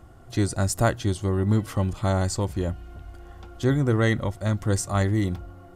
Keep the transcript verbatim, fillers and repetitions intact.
and statues were removed from Hagia Sophia. During the reign of Empress Irene,